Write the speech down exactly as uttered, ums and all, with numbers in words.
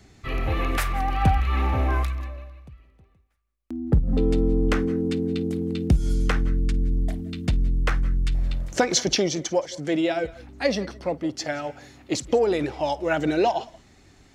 Thanks for choosing to watch the video. As you can probably tell, it's boiling hot. We're having a lot of